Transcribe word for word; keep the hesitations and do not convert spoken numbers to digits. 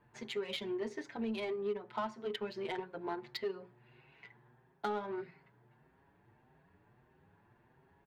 situation. This is coming in, you know, possibly towards the end of the month too. Um,